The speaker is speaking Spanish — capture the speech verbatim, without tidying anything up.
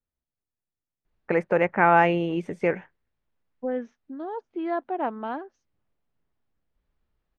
Que la historia acaba ahí y se cierra. Pues no, sí da para más.